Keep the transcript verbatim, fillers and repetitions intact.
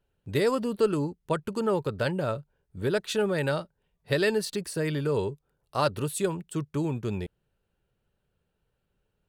దేవదూతలు పట్టుకున్న ఒక దండ విలక్షణమైన హెలెనిస్టిక్ శైలిలో ఆ దృశ్యం చుట్టూ ఉంటుంది.